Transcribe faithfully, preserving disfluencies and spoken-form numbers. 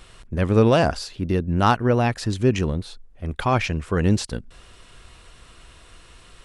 Nevertheless, he did not relax his vigilance and caution for an instant.